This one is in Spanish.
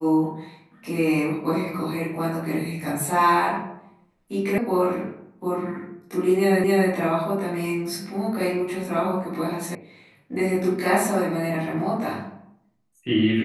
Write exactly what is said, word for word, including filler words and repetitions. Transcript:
que puedes escoger cuándo quieres descansar. Y creo por, por tu línea de, día de trabajo también, supongo que hay muchos trabajos que puedes hacer desde tu casa o de manera remota.